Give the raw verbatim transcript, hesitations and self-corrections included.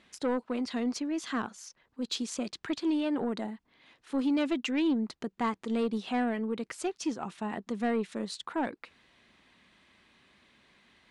Stork went home to his house, which he set prettily in order, for he never dreamed but that the Lady Heron would accept his offer at the very first croak.